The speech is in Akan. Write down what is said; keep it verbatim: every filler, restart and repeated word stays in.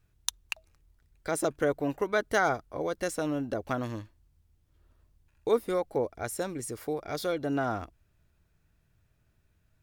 Kasaprɛko nkorobɛta a ɔwɔ tasa no da kwan ho. Ofi hɔ kɔ Asemblesifo asɔredan a